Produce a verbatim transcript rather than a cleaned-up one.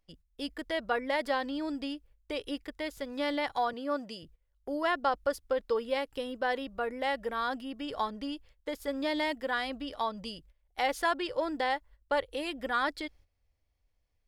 इक ते बडलै जानी होंदी ते इक ते संञै'लै औनी होंदी उ'ऐ बापस परतोइयै केईं बारी बडलै ग्रांऽ गी बी औंदी ते संञै'लै ग्राएं बी औंदी ऐसा बी होंदा ऐ पर एह् ग्रांऽ च